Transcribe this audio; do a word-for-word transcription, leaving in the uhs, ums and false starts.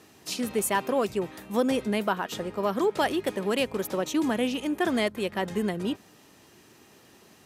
шістдесят років. Вони найбагатша вікова група і категорія користувачів мережі інтернет, яка динамічно